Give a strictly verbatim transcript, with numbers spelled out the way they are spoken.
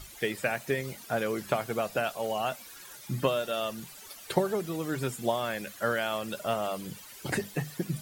face acting. I know we've talked about that a lot, but um, Torgo delivers this line around um,